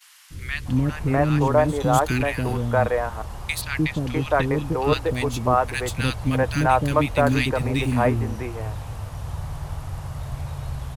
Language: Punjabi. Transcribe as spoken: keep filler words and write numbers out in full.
ਮੈਂ ਥੋੜਾ ਨਿਰਾਸ਼ ਮਹਿਸੂਸ ਕਰ ਰਿਹਾ ਹਾਂ ਕਿ ਸਾਡੇ ਸਟੋਰ ਦੇ ਉਤਪਾਦ ਵਿੱਚ ਰਚਨਾਤਮਕਤਾ ਦੀ ਕਮੀ ਦਿਖਾਈ ਦਿੰਦੀ ਹੈ।